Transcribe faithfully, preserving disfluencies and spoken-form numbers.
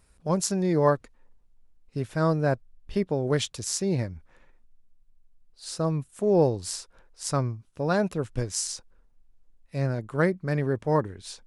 Once in New York, he found that people wished to see him. Some fools, some philanthropists, and a great many reporters.